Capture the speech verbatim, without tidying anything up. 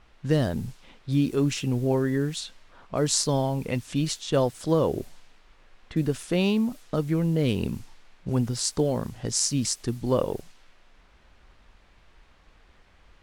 Then, ye ocean warriors, our song and feast shall flow to the fame of your name when the storm has ceased to blow.